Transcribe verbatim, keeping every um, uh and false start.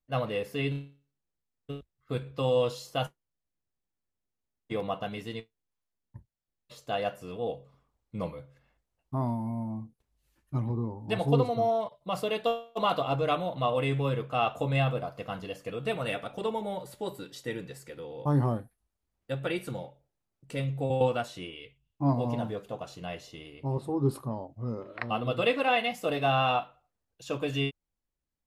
なので、水沸騰したをまた水にしたやつを飲む。ああ、なるほど。あ、でも子そうですか。供も、まあ、それと、まあ、あと油も、まあ、オリーブオイルか米油って感じですけど、でもね、やっぱ子供もスポーツしてるんですけど、はいはい。やっぱりいつも健康だし、大きなあ病気とかしないし、あ、あ、そうですか。へあの、まあ、どえ。れぐらいね、それが食事